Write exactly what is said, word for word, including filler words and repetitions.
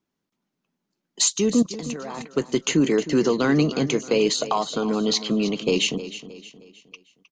Students interact with the tutor through the learning interface, also known as communication.